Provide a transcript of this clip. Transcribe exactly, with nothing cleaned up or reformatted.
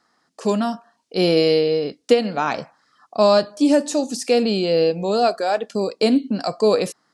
kunder øh, den vej. Og de her to forskellige øh, måder at gøre det på, enten at gå efter